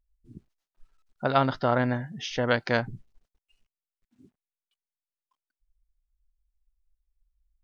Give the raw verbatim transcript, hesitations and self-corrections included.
الآن اختارنا الشبكة.